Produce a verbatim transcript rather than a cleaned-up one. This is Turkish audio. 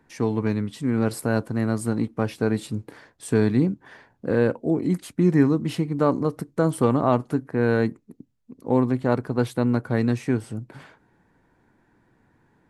şey oldu benim için. Üniversite hayatının en azından ilk başları için söyleyeyim. Ee, o ilk bir yılı bir şekilde atlattıktan sonra artık e, oradaki arkadaşlarınla kaynaşıyorsun.